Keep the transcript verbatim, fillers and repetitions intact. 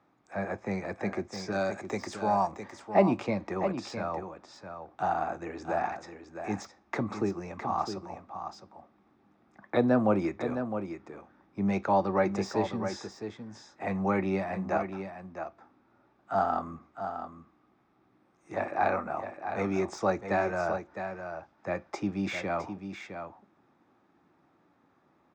I think I think I it's think, uh, I think, I think it's, it's wrong. I think it's wrong, and you can't do and it. You so, can't do it. So uh, there's that. Uh, there's that. It's completely it's impossible. Completely impossible. And then what do you do? And then what do you do? You make all the right you decisions. All the right decisions. And where do you end and up? Where do you end up? Um. Um. Yeah, I don't know. Yeah, I don't Maybe know. it's like Maybe that. It's uh, like that. Uh, that T V show. That T V show.